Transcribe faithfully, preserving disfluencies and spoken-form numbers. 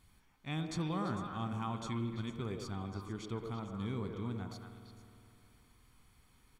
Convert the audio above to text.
and to learn on how to manipulate sounds if you're still kind of new at doing that stuff.